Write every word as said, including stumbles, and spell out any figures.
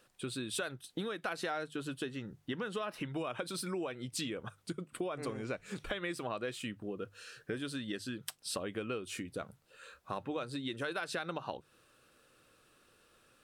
就是虽然因为大虾就是最近也不能说他停播啊，他就是录完一季了嘛，就播完总决赛，嗯、他也没什么好再续播的，可是就是也是少一个乐趣这样。好，不管是眼球还是大虾那么好。